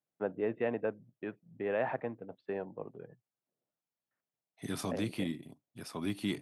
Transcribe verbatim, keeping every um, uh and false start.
ماديات يعني، ده بي- بيريحك انت نفسيا برضو يعني. يا ايا كان. صديقي يا صديقي